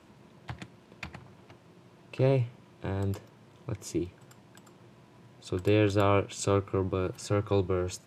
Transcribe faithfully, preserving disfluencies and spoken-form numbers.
Okay, and let's see. So there's our circle, bu circle burst